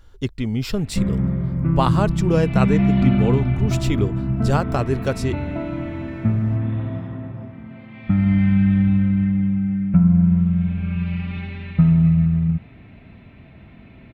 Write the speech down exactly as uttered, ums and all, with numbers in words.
একটি মিশন ছিল। পাহাড়চূড়ায় তাদের একটি বড় ক্রুশ ছিল যা তাদের কাছে